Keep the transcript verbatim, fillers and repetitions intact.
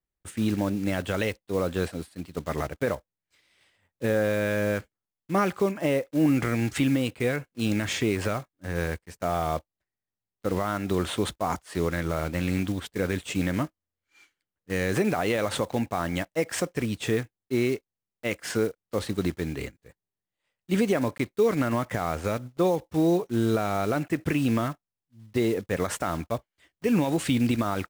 film, ne ha già letto, l'ha già sentito parlare, però eh, Malcolm è un, un filmmaker in ascesa eh, che sta trovando il suo spazio nella, nell'industria del cinema. eh, Zendaya è la sua compagna, ex attrice e ex tossicodipendente. Li vediamo che tornano a casa dopo la, l'anteprima de, per la stampa del nuovo film di Mal-